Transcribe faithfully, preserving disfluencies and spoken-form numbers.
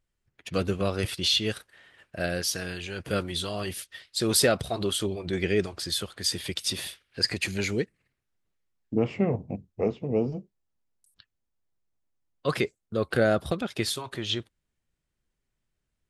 Tu vas devoir réfléchir. Euh, c'est un jeu un peu amusant. Il f- C'est aussi à prendre au second degré, donc c'est sûr que c'est fictif. Est-ce que tu veux jouer? Bien sûr, bien sûr, vas-y. Ok. Donc, euh, première question que j'ai.